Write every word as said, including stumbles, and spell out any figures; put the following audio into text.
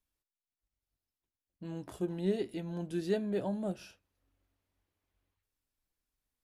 Mon premier et mon deuxième, mais en moche.